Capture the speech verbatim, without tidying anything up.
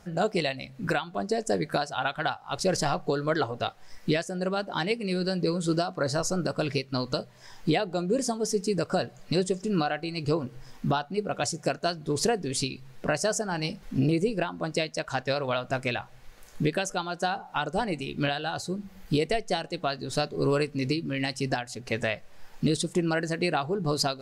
न केल्याने ग्रामपंचायतचा विकास आराखडा अक्षरशः कोलमडला होता। या संदर्भात अनेक निवेदन देऊन सुद्धा प्रशासन दखल घेत नव्हतं। या गंभीर समस्येची दखल न्यूज फिफ्टीन मराठीने घेऊन बातमी प्रकाशित करताच दुसऱ्या दिवशी प्रशासनाने निधी ग्रामपंचायतच्या खात्यावर वळवता केला। विकास कामाचा अर्धा निधी मिळाला असून येत्या चार ते पाच दिवसात उर्वरित निधी मिळण्याची दाट शक्यता आहे। News fifteen मराठीसाठी Rahul भाऊसागर।